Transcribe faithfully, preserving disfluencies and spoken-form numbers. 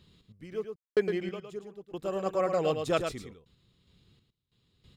বিরক্তির নির্লজ্জের মতো প্রতারণা করাটা লজ্জার ছিল।